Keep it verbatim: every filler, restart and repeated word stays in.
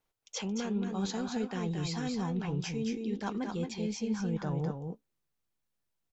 請問我想去大嶼山朗屏村，要搭乜嘢車先去到？